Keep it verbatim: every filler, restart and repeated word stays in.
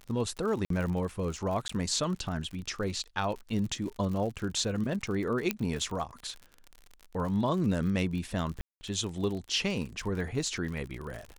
The most thoroughly metamorphosed rocks may sometimes be traced out into unaltered sedimentary or igneous rocks, or among them may be found patches of little change where their history may be read.